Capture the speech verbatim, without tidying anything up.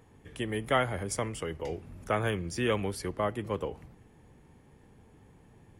結美街係喺深水埗，但係唔知有冇小巴經嗰度。